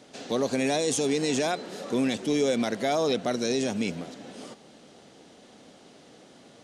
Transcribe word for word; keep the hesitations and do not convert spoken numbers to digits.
Por lo general eso viene ya con un estudio de mercado de parte de ellas mismas.